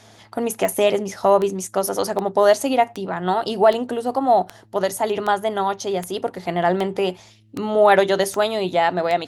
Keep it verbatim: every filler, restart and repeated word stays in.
con mis quehaceres, mis hobbies, mis cosas, o sea, como poder seguir activa, ¿no? Igual incluso como poder salir más de noche y así, porque generalmente muero yo de sueño y ya me voy a mi